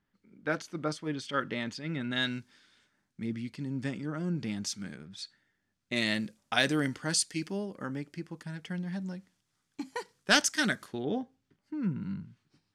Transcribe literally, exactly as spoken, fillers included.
That's the best way to start dancing, and then maybe you can invent your own dance moves and either impress people or make people kind of turn their head like, that's kind of cool. Hmm.